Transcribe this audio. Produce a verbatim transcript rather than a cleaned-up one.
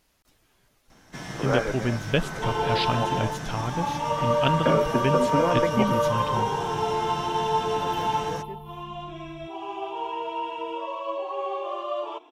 In der Provinz Westkap erscheint sie als Tages-, in anderen Provinzen als Wochenzeitung.